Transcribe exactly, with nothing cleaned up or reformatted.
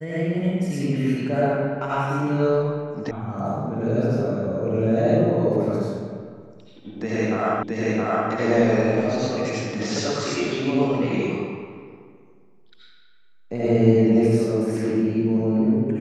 significa ácido. Ajá, ¿verdad? ¿Está verdadero o falso? De, de, de, de falso es desoxirribonucleico. Eh, desoxirribonucleico.